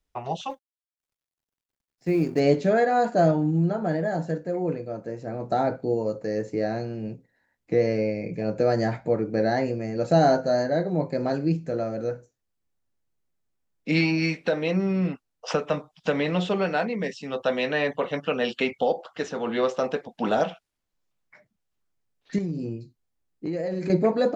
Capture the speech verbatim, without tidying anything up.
famoso. Sí, de hecho era hasta una manera de hacerte bullying cuando te decían otaku o te decían que, que no te bañabas por ver anime. O sea, hasta era como que mal visto, la verdad. Y también, o sea, tam- también no solo en anime, sino también, en, por ejemplo, en el K-pop, que se volvió bastante popular. Sí. Y el K-pop le